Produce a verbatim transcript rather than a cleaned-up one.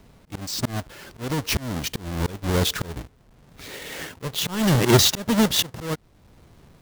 in Snap, little change during late U S trading. Well, China is stepping up support